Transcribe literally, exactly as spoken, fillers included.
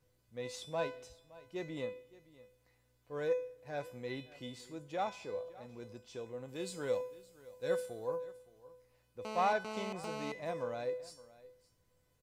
may smite Gibeon, for it hath made peace with Joshua and with the children of Israel. Therefore, the five kings of the Amorites